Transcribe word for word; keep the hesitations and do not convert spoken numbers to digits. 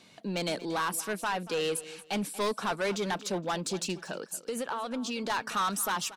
minute lasts for five days and full coverage in up to one to two coats. Visit olive and june dot com slash